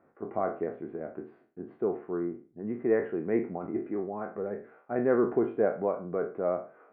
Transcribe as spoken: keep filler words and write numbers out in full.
for Podcasters app. It's it's still free, and you can actually make money if you want, but I, I never pushed that button. But uh,